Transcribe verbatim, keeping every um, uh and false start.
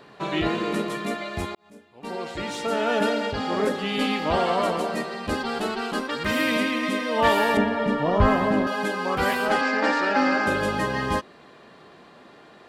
Moři se prodívá, milová mne kašeře.